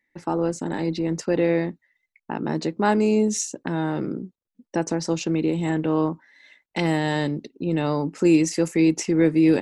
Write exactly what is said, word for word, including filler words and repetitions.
Follow us on I G and Twitter at Magic Mommies. Um, that's our social media handle. And, you know, please feel free to review